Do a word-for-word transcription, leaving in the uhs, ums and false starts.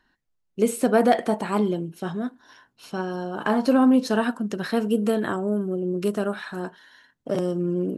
لسه بدأت اتعلم، فاهمة؟ فانا طول عمري بصراحة كنت بخاف جدا اعوم، ولما جيت اروح